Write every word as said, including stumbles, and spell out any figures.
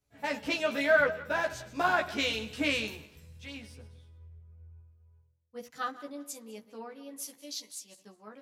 And king of the earth, that's my king, King Jesus. With confidence in the authority and sufficiency of the word of